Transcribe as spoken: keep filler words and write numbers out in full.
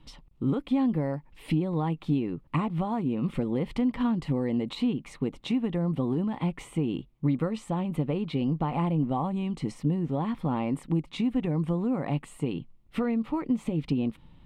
Look younger, feel like you. Add volume for lift and contour in the cheeks with Juvederm Voluma X C. Reverse signs of aging by adding volume to smooth laugh lines with Juvederm Volure X C. For important safety information,